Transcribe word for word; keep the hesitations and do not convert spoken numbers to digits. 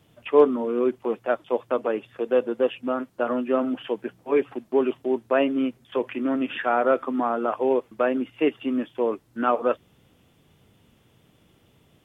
چهار نوعی پایتخت ساخته به استفاده داده شدند. در آنجا مسابقه‌های فوتبال خود بین ساکنان شهرک و محله‌ها بین سه سن سال نورس